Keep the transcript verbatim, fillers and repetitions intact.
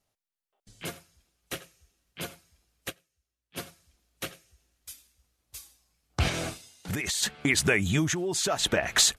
This is The Usual Suspects,